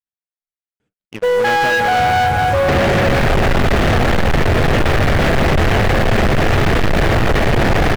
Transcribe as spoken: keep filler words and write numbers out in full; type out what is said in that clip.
You know, we're not talking about